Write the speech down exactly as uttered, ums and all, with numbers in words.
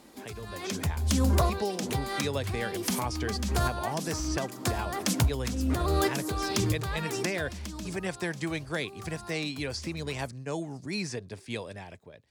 title that you have. People who feel like they are imposters have all this self-doubt and feelings of inadequacy. And, and it's there even if they're doing great, even if they, you know, seemingly have no reason to feel inadequate.